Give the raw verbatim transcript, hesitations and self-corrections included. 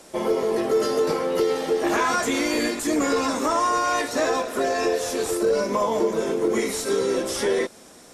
How dear to my heart, how precious the moment we stood shaking.